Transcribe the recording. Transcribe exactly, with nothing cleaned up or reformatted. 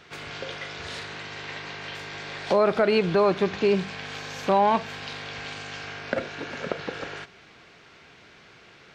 और करीब दो चुटकी सौंफ,